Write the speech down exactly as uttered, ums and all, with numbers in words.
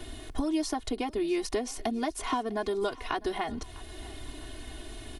Pull yourself together, Eustace, and let's have another look at the hand.